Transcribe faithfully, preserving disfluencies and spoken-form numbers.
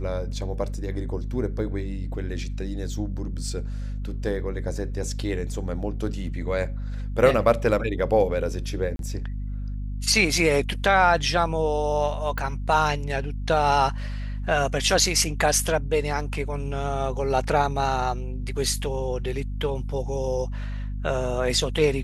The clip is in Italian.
la, diciamo, parte di agricoltura, e poi quei, quelle cittadine suburbs tutte con le casette a schiera, insomma è molto tipico, eh. Però è una Eh, parte dell'America povera, se ci pensi. Sì, sì, è tutta, diciamo, campagna, tutta, eh, perciò si, si incastra bene anche con, eh, con la trama mh, di questo delitto un poco eh, esoterico